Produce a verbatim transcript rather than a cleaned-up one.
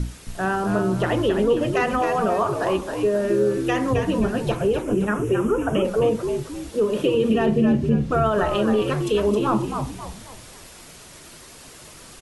À, mình trải nghiệm luôn cái cano nữa, tại uh, cano khi mà nó chạy á mình ngắm biển rất là đẹp luôn. Ví dụ khi em ra Juniper là em đi cáp treo đúng không?